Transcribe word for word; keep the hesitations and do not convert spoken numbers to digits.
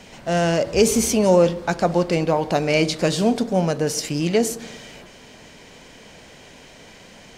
Uh, esse senhor acabou tendo alta médica junto com uma das filhas.